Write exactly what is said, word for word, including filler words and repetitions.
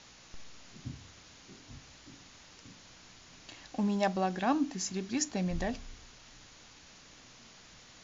у меня была грамота и серебристая медаль